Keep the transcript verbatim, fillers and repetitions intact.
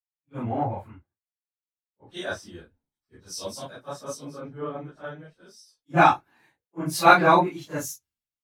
Le Mans hoffen. Okay, Asil. Gibt es sonst noch etwas, was du unseren Hörern mitteilen möchtest? Ja, und zwar glaube ich, dass